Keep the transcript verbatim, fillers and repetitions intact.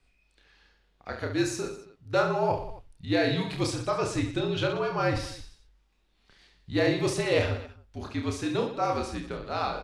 A cabeça dá nó. E aí o que você estava aceitando já não é mais. E aí você erra, porque você não estava aceitando. Ah,